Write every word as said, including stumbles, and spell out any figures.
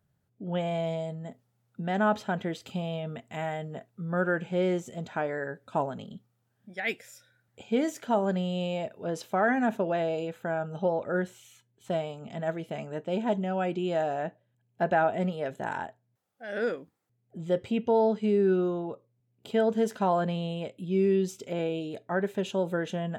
when Menops hunters came and murdered his entire colony. Yikes. His colony was far enough away from the whole Earth thing and everything that they had no idea about any of that. Oh. The people who killed his colony used a artificial version